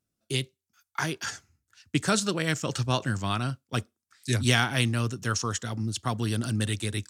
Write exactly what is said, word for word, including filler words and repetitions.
it, I, because of the way I felt about Nirvana, like, yeah, yeah I know that their first album is probably an unmitigated